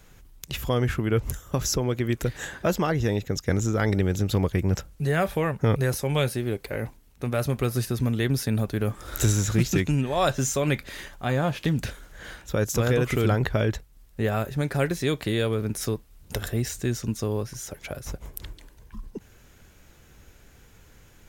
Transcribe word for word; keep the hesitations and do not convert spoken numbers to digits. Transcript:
Ich freue mich schon wieder auf Sommergewitter. Aber das mag ich eigentlich ganz gerne. Es ist angenehm, wenn es im Sommer regnet. Ja, voll. Ja. Der Sommer ist eh wieder geil. Dann weiß man plötzlich, dass man Lebenssinn hat wieder. Das ist richtig. Wow, es ist sonnig. Ah ja, stimmt. Es war jetzt doch war relativ ja doch lang kalt. Ja, ich meine, kalt ist eh okay, aber wenn es so der Rest ist und so, es ist halt scheiße.